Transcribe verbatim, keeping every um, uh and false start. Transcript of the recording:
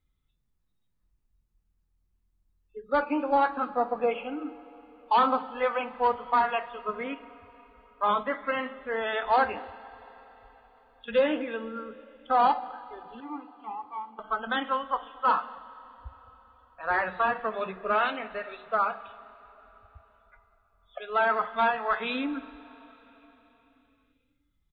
He's working towards some propagation, almost delivering four to five lectures a week from different uh, audiences. Today he will talk, he will deliver his talk on the fundamentals of Islam. And I recite from Holy Quran and then we start. Bismillahir Rahmanir Rahim.